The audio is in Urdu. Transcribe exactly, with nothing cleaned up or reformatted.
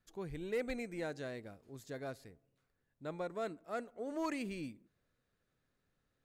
اس کو ہلنے بھی نہیں دیا جائے گا اس جگہ سے. نمبر ون ان عمرہ,